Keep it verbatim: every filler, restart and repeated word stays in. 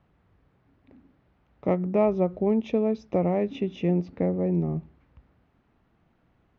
когда закончилась вторая чеченская война?